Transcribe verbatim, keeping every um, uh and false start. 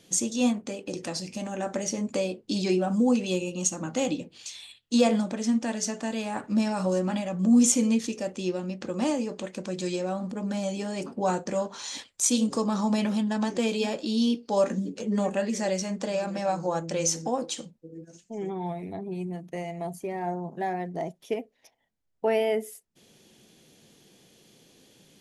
siguiente, el caso es que no la presenté y yo iba muy bien en esa materia. Y al no presentar esa tarea me bajó de manera muy significativa mi promedio, porque pues yo llevaba un promedio de cuatro, cinco más o menos en la materia y por no realizar esa entrega me bajó a tres, ocho. No, imagínate, demasiado. La verdad es que, pues,